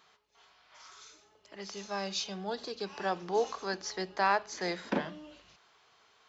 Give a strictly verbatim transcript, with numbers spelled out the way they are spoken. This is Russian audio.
развивающие мультики про буквы цвета цифры